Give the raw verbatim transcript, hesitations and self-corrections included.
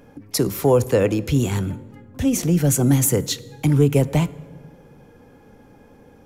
to four thirty p m Please leave us a message and we'll get back